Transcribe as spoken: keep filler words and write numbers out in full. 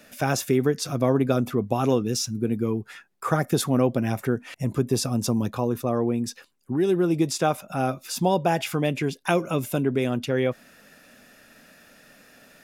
fast favorites. I've already gone through a bottle of this. I'm going to go crack this one open after and put this on some of my cauliflower wings. Really, really good stuff. Uh, small batch fermenters out of Thunder Bay, Ontario.